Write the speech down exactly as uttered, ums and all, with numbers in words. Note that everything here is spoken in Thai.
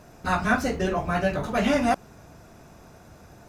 อาบน้ำเสร็จเดินออกมาเดินกลับเข้าไปแห้งแล้ว